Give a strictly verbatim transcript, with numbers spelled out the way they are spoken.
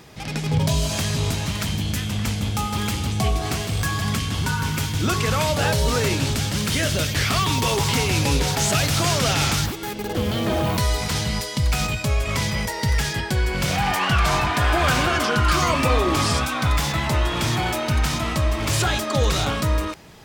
Look at all that bling! You're the Combo King! Saikola! one hundred combos!